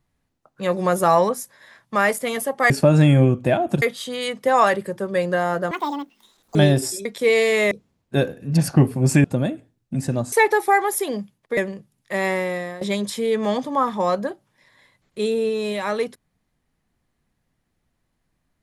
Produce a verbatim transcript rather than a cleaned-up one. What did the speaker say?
em algumas aulas, mas tem essa parte Vocês fazem o teatro? teórica também da, da matéria, né? Mas, Porque, eh, desculpa, você também? de Encenação. certa forma, sim. Porque, é, a gente monta uma roda e a leitura